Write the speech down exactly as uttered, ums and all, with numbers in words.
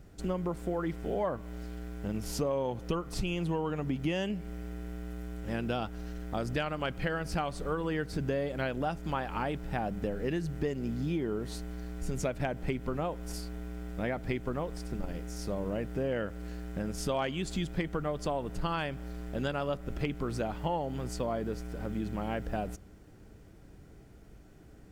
number forty-four. And so thirteen is where we're going to begin. And uh, I was down at my parents' house earlier today, and I left my iPad there. It has been years since I've had paper notes. And I got paper notes tonight, so right there. And so I used to use paper notes all the time, and then I left the papers at home, and so I just have used my iPad.